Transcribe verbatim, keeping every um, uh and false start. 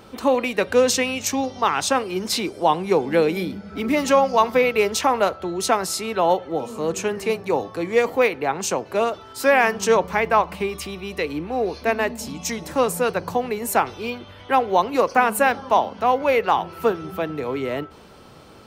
透力的歌声一出，马上引起网友热议。影片中，王菲连唱了《独上西楼》《我和春天有个约会》两首歌，虽然只有拍到 K T V 的一幕，但那极具特色的空灵嗓音，让网友大赞宝刀未老，纷纷留言。